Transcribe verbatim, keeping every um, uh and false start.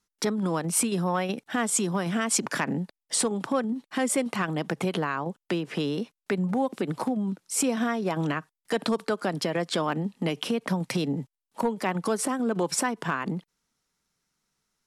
จํานวนสี่ร้อยห้าสิบ สี่ร้อยห้าสิบคันส่งผลให้เส้นทางในประเทศลาวเปเพเป็นบวกเป็นคุ้มเสียหายอย่างหนักกระทบต่อการจราจรในเขตท้องถิ่นโครงการก่อสร้างระบบสายผ่าน